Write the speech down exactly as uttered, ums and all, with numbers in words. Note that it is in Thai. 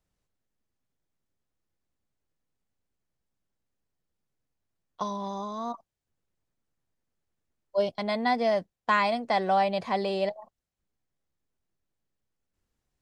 อ๋อโอ้ยอันนั้นน่าจะตายตั้งแต่ลอยในทะเลแล้ว